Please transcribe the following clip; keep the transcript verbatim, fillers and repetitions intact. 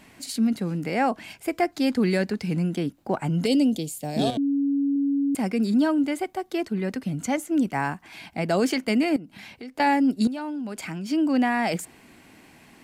주시면 좋은데요. 세탁기에 돌려도 되는 게 있고 안 되는 게 있어요. 예. 작은 인형들 세탁기에 돌려도 괜찮습니다. 넣으실 때는 일단 인형 뭐 장신구나